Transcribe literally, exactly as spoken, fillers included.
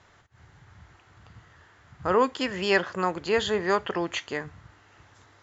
руки вверх но где живет ручки